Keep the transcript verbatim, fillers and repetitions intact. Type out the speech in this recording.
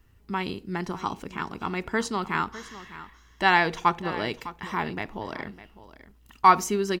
my mental health account, like on my personal account, that I talked about like having bipolar. Obviously it was like